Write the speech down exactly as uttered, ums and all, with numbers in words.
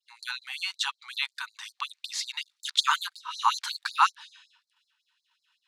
जंगल में जब मेरे कंधे पर किसी ने अचानक हाथ रखा